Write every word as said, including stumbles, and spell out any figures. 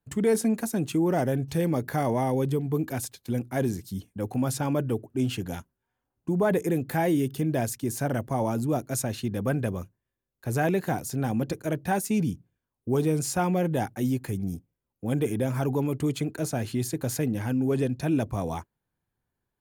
Turai sun kasance wuraren taimakawa wajen bunƙasa tattalin arziki da kuma samar da kuɗin shiga, duba da irin kayayyakin da suke sarrafawa zuwa ƙasashe daban-daban, kazalika suna matuƙar tasiri wajen samar da ayyukan yi, wanda idan har gwamnatocin ƙasashe suka sanya hannu wajen tallafawa,